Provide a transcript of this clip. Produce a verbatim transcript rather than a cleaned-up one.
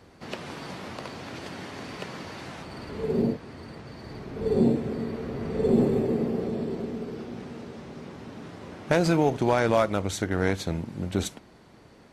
As they walked away, lighting up a cigarette and just